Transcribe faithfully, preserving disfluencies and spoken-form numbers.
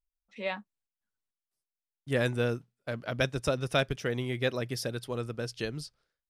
here. Yeah, and the I, I bet the, t- the type of training you get, like you said, it's one of the best gyms.